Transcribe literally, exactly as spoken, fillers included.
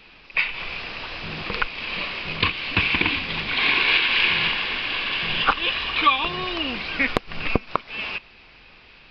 It's cold!